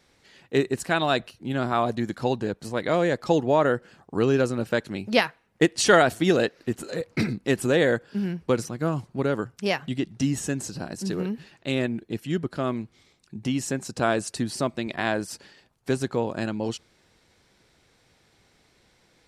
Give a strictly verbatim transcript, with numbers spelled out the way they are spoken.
It, it's kind of like, you know how I do the cold dip. It's like, oh yeah, cold water really doesn't affect me. Yeah. It sure I feel it. It's it's there, mm-hmm. but it's like, oh, whatever. Yeah. You get desensitized to mm-hmm. it. And if you become desensitized to something as physical and emotional